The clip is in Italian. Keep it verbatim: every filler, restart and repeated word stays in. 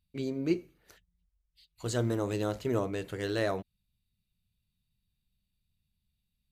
bimbi, così almeno vediamo un attimino, abbiamo detto che lei ha un